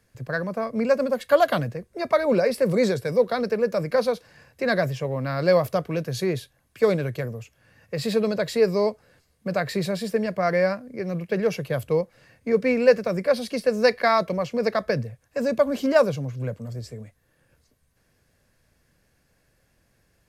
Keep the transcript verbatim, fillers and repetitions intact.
Τι πράγματα, μιλάτε μεταξύ. Καλά κάνετε. Μια παρεούλα. Είστε, βρίζεστε εδώ, κάνετε, λέτε τα δικά σας. Τι να κάθισω εγώ, να λέω αυτά που λέτε εσείς. Ποιο είναι το κέρδος? Εσείς εντωμεταξύ εδώ, μεταξύ σας, είστε μια παρέα, για να το τελειώσω και αυτό, οι οποίοι λέτε τα δικά σας και είστε δέκα άτομα, ας πούμε δεκαπέντε. Εδώ υπάρχουν χιλιάδες όμως που βλέπουν αυτή τη στιγμή.